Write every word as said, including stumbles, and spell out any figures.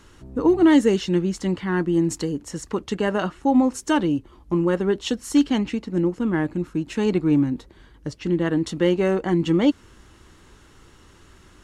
The Organization of Eastern Caribbean States has put together a formal study on whether it should seek entry to the North American Free Trade Agreement, as Trinidad and Tobago and Jamaica